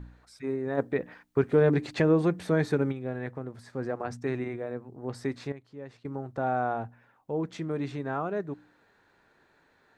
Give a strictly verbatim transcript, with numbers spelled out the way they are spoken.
Sim, né? pe- Porque eu lembro que tinha duas opções, se eu não me engano, né? Quando você fazia a Master League, né? Você tinha que, acho que, montar ou o time original, né? Do